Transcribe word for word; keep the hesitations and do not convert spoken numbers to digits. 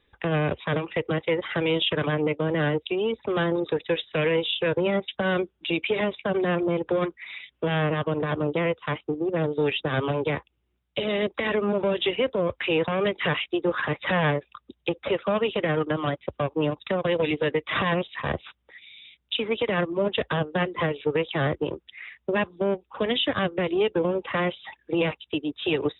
سلام خدمت همه شنوندگان عزیز. من دکتر سارا اشراقی هستم، جی پی هستم در ملبورن و روان درمانگر تحلیلی و زوج درمانگر. در مواجهه با پیغام تهدید و خطر، اتفاقی که درون ما اتفاق میفته آقای قلیزاده ترس هست، چیزی که در موج اول تجربه کردیم و واکنش اولیه به اون ترس ریاکتیویتی،